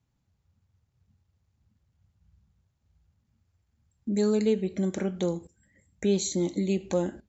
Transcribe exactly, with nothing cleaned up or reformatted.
белый лебедь на пруду песня липа